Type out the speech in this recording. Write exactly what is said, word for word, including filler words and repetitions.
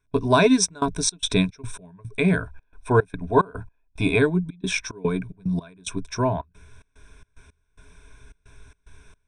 But light is not the substantial form of air, for if it were, the air would be destroyed when light is withdrawn.